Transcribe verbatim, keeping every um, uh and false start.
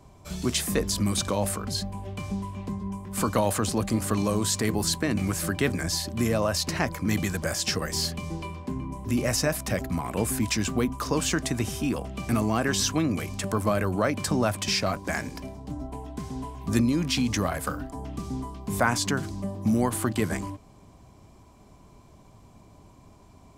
which fits most golfers. For golfers looking for low, stable spin with forgiveness, the L S Tech may be the best choice. The S F Tech model features weight closer to the heel and a lighter swing weight to provide a right-to-left shot bend. The new G Driver. Faster, more forgiving.